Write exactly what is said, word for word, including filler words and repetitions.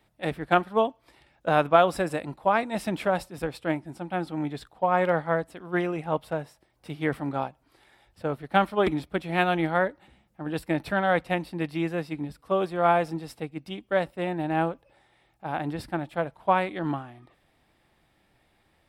if you're comfortable. Uh, the Bible says that in quietness and trust is our strength. And sometimes when we just quiet our hearts, it really helps us to hear from God. So if you're comfortable, you can just put your hand on your heart. And we're just going to turn our attention to Jesus. You can just close your eyes and just take a deep breath in and out. Uh, and just kind of try to quiet your mind.